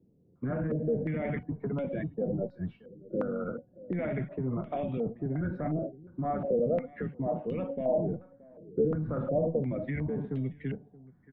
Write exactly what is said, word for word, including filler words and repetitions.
neredeyse bir aylık bir prime denk gelmesi. Ee, bir aylık primi, aldığı primi sana maaş olarak, kök maaş olarak bağlıyor. Böyle bir saçmalık olmaz. yirmi beş yıllık prim